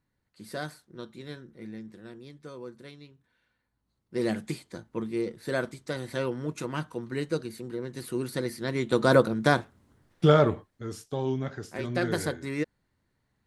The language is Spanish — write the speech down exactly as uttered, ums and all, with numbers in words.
quizás no tienen el entrenamiento o el training del artista, porque ser artista es algo mucho más completo que simplemente subirse al escenario y tocar o cantar. Claro, es toda una Hay gestión tantas de, actividades.